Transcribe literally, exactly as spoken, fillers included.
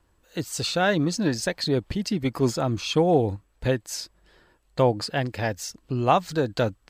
It's a shame, isn't it? It's actually a pity because I'm sure pets, dogs and cats loved it. That